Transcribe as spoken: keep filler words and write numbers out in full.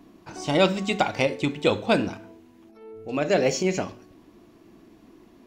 想要自己打开就比较困难。我们再来欣赏。